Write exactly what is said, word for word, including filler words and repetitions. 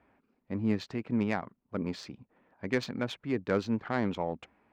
and he has taken me out. Let me see. I guess it must be a dozen times all.